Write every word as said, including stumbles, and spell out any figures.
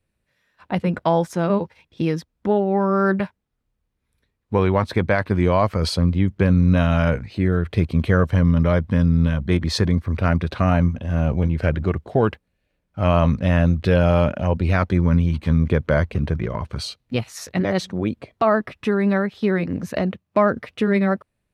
I think also he is bored. Well, he wants to get back to the office, and you've been uh, here taking care of him, and I've been uh, babysitting from time to time uh, when you've had to go to court. Um, and uh, I'll be happy when he can get back into the office. Yes, and next week. Bark during our hearings and bark during our